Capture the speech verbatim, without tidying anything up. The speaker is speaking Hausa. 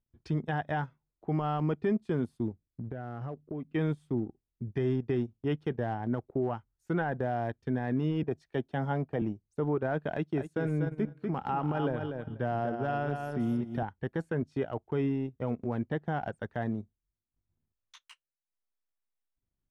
tun ‘ya'ya kuma mutuncinsu da haƙoƙinsu daidai yake da na kowa. Suna da tunani da cikakken hankali, saboda haka ake son duk mu'amalar da za su yi ta ta kasance akwai ‘yan uwantaka a tsakani.